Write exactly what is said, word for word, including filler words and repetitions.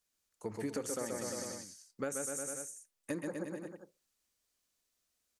كمبيوتر ساينس بس, بس, بس انت